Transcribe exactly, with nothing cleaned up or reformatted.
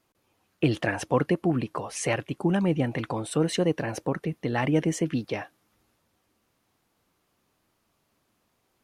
El transporte público se articula mediante el Consorcio de Transporte del Área de Sevilla.